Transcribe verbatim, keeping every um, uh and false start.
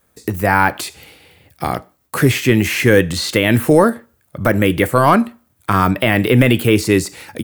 that uh, Christians should stand for, but may differ on. Um, and in many cases,